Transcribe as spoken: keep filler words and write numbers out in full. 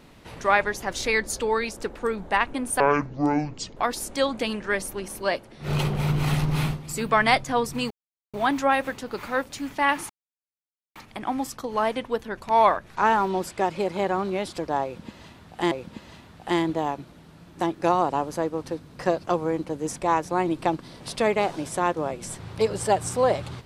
Drivers have shared stories to prove back inside roads are still dangerously slick. Sue Barnett tells me one driver took a curve too fast and almost collided with her car. I almost got hit head on yesterday, and, and uh, thank God I was able to cut over into this guy's lane. He come straight at me sideways. It was that slick.